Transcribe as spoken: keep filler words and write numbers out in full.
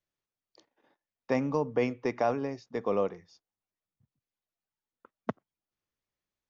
Tengo veinte cables de colores.